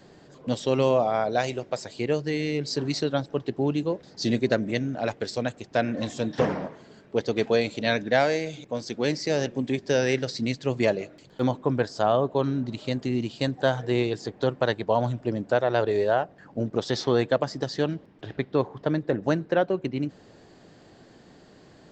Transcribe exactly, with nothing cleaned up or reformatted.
no solo a las y los pasajeros del servicio de transporte público, sino que también a las personas que están en su entorno, puesto que pueden generar graves consecuencias desde el punto de vista de los siniestros viales. Hemos conversado con dirigentes y dirigentas del sector para que podamos implementar a la brevedad un proceso de capacitación respecto justamente al buen trato que tienen